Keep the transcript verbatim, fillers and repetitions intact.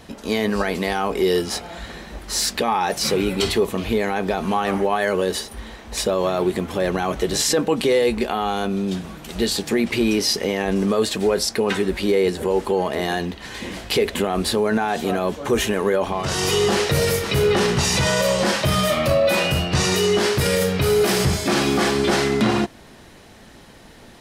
In right now is Scott's, so you can get to it from here. I've got mine wireless, so uh, we can play around with it. It's a simple gig, um, just a three-piece, and most of what's going through the P A is vocal and kick drum, so we're not, you know, pushing it real hard.